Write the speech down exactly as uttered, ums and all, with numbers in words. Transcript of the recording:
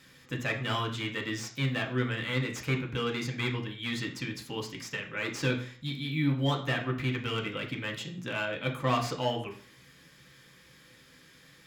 the technology that is in that room and, and its capabilities and be able to use it to its fullest extent, right? So you, you want that repeatability, like you mentioned, uh, across all the